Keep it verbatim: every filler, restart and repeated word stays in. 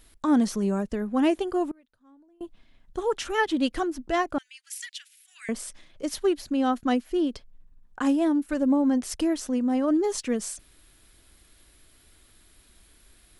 Honestly, Arthur, when I think over it calmly, the whole tragedy comes back on me with such a force, it sweeps me off my feet. I am, for the moment, scarcely my own mistress.